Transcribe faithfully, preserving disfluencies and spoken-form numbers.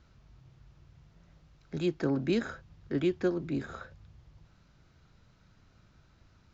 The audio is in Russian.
литл биг литл биг